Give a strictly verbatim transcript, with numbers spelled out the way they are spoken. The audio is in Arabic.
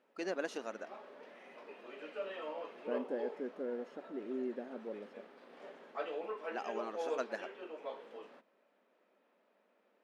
كده بلاش الغردقه. فانت ترشح لي ايه، دهب ولا شرم؟ لا هو انا رشح لك دهب.